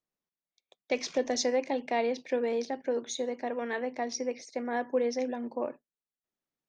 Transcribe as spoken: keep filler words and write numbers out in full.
L'explotació de calcàries proveeix la producció de carbonat de calci d'extremada puresa i blancor.